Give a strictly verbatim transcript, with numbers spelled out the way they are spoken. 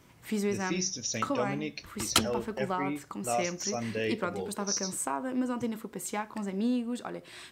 Fiz o exame, correu bem, fui sempre para a faculdade, como sempre, e pronto, depois estava cansada, mas ontem ainda fui passear com os amigos, olha,